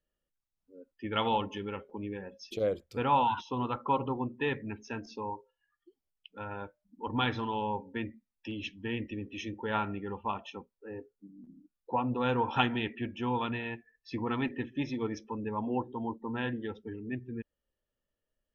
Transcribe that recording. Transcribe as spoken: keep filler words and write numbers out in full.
ti travolge per alcuni versi. Certo. Però sono d'accordo con te, nel senso, eh, ormai sono venti venticinque anni che lo faccio. Eh, quando ero, ahimè, più giovane, sicuramente il fisico rispondeva molto molto meglio, specialmente nel